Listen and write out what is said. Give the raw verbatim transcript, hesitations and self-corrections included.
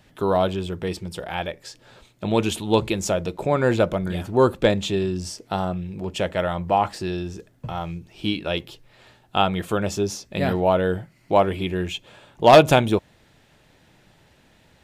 garages or basements or attics. And we'll just look inside the corners, up underneath yeah. workbenches. Um, we'll check out around boxes, um, heat like um, your furnaces and yeah. your water water heaters. A lot of times you'll